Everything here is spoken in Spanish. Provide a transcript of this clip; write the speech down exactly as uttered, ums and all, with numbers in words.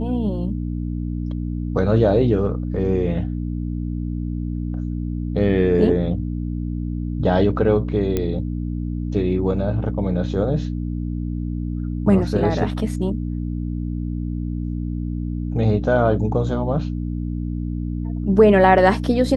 Mm, Bueno, ya y yo, eh, sí, eh, ya yo creo que te di buenas recomendaciones. No bueno, sí, sé la verdad si es que sí. necesitas algún consejo más. Bueno, la verdad es que yo